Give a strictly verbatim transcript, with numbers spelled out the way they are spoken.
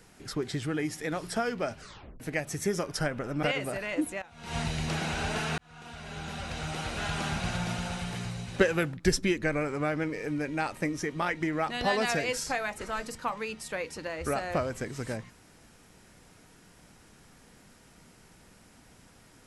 which is released in October. Don't forget, it is October at the moment. It is, it is, yeah. Bit of a dispute going on at the moment in that Nat thinks it might be rap no, politics. No, no, it is poetics. I just can't read straight today. Rap so. Politics, okay.